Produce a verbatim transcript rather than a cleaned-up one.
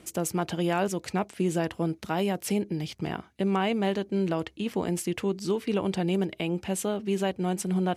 Ist das Material so knapp wie seit rund drei Jahrzehnten nicht mehr. Im Mai meldeten laut I F O-Institut so viele Unternehmen Engpässe wie seit neunzehnhundertachtundachtzig.